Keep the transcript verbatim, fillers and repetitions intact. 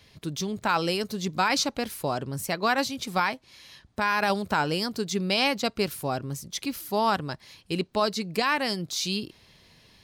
de um talento de baixa performance. Agora a gente vai para um talento de média performance. De que forma ele pode garantir